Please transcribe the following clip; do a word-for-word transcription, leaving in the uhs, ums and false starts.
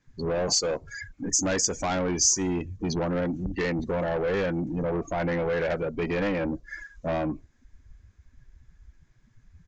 as well. So it's nice to finally see these one-run games going our way, and you know we're finding a way to have that big inning. And um,